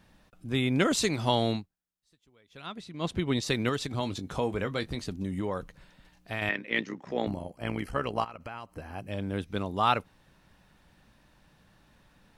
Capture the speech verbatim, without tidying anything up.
The nursing home situation, obviously most people, when you say nursing homes and COVID, everybody thinks of New York and Andrew Cuomo, and we've heard a lot about that, and there's been a lot of